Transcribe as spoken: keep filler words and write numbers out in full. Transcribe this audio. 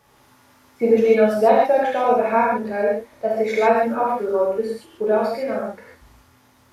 Sie bestehen aus Werkzeugstahl oder Hartmetall, das sich schleifend aufgeraut ist, oder aus Keramik.